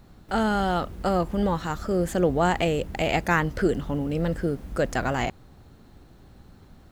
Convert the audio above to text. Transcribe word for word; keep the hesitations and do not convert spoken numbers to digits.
เอ่อเอ่อคุณหมอคะคือสรุปว่าไอไออาการผื่นของหนูนี่มันคือเกิดจากอะไร